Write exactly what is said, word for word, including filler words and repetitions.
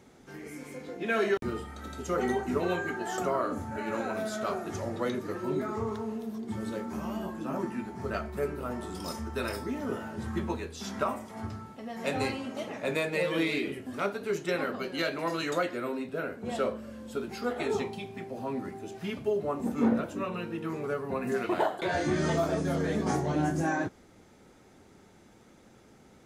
You know, you're it's right. You, you don't want people to starve, but you don't want them stuffed. It's all right if they're hungry. So I was like, oh, because I would do the put out ten times as much. But then I realized people get stuffed, and then they and don't they, eat dinner. And then they leave. Not that there's dinner, but yeah, normally you're right. They don't eat dinner. Yeah. So, so the trick is to keep people hungry because people want food. That's what I'm going to be doing with everyone here tonight.